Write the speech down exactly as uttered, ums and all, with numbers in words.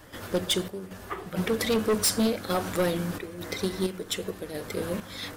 बच्चों को one two three books में आप वन टू थ्री ये बच्चों को पढ़ाते हो,